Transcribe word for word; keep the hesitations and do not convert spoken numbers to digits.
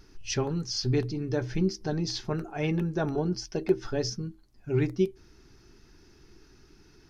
Johns wird in der Finsternis von einem der Monster gefressen, Riddick.